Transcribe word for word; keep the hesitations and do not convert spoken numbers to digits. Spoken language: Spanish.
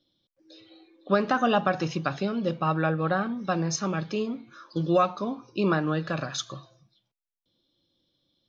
Cuenta con la participación de Pablo Alborán, Vanessa Martín, Guaco y Manuel Carrasco.